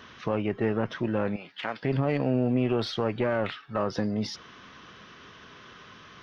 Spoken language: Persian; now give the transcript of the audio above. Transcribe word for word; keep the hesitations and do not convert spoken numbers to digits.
فایده و طولانی. کمپین‌های عمومی رسواگر لازم نیست.